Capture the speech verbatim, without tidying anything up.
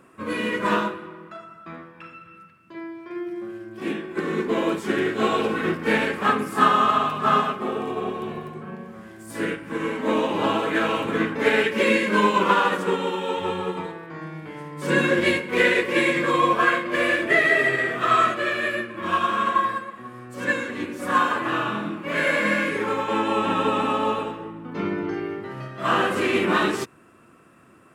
기쁘고 즐거울 때 감사하고 슬프고 어려울 때 기도하죠. 주님께 기도할 때 늘 하는 말 주님 사랑해요. 하지만